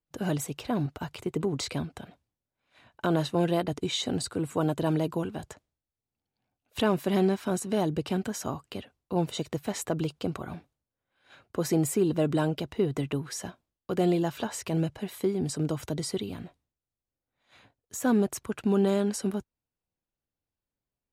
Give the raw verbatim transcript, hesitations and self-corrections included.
och höll sig krampaktigt i bordskanten. Annars var hon rädd att yrseln skulle få henne att ramla i golvet. Framför henne fanns välbekanta saker och hon försökte fästa blicken på dem. På sin silverblanka puderdosa och den lilla flaskan med parfym som doftade syren. Sammetsportmonän som var